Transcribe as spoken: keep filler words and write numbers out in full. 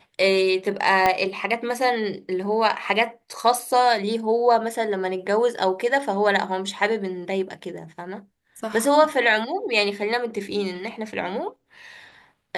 إيه تبقى الحاجات مثلا اللي هو حاجات خاصة ليه هو مثلا لما نتجوز او كده، فهو لا هو مش حابب ان ده يبقى كده، فاهمة؟ بس صح. هو في العموم يعني خلينا متفقين ان احنا في العموم